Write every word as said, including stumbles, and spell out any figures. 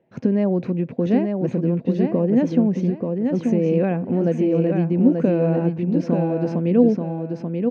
partenaires autour du projet, bah, ça demande plus de coordination aussi. Donc c'est voilà, on a des on a des MOOC à plus de deux cent mille euros.